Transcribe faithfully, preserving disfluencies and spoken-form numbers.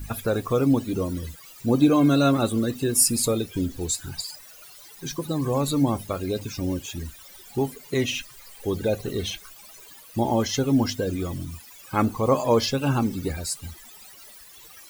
دفتر کار مدیر عامل. مدیر عاملم از اونایی که سی سال تو این پست هست. بهش گفتم راز موفقیت شما چیه؟ گفت عشق، قدرت عشق. ما عاشق مشتریامون، همکارا عاشق همدیگه هستن.